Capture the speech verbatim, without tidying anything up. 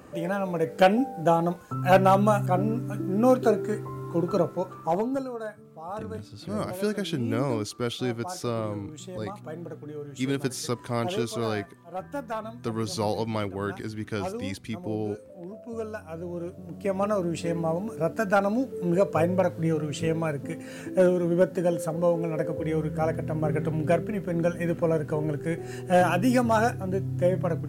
பார்த்தீங்கன்னா நம்மளுடைய கண் தானம், நம்ம கண் இன்னொருத்தருக்கு கொடுக்குறப்போ அவங்களோட பார்வை, I feel like I should know, especially if it's um like even if it's subconscious or like the result of my work is because these people. உறுப்புகள்ல அது ஒரு முக்கியமான ஒரு விஷயமாகவும் இரத்த தானமும் மிக பயன்படக்கூடிய ஒரு விஷயமா இருக்கு. ஒரு விபத்துகள் சம்பவங்கள் நடக்கக்கூடிய ஒரு காலகட்டமாக இருக்கட்டும், கர்ப்பிணி பெண்கள் இது போல இருக்கவங்களுக்கு அதிகமாக வந்து தேவைப்படக்கூடிய